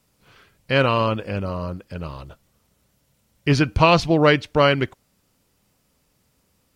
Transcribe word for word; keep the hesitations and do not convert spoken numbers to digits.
And on and on and on. Is it possible, writes Brian McQueen,